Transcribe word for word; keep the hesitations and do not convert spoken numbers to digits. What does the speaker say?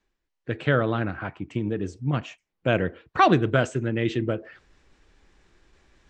the Carolina hockey team that is much better, probably the best in the nation, but